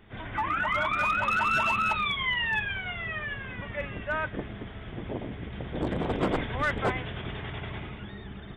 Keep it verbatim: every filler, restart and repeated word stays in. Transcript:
We're getting stuck. Horrifying.